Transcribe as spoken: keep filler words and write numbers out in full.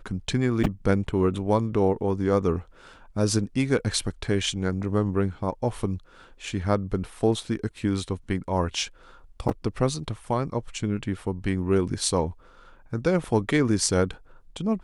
continually bent towards one door or the other, as in eager expectation, and remembering how often she had been falsely accused of being arch, thought the present a fine opportunity for being really so, and therefore gaily said, "Do not